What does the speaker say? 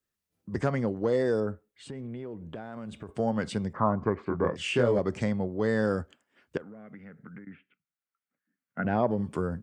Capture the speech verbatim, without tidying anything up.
becoming aware, seeing Neil Diamond's performance in the context of that show, I became aware that Robbie had produced an album for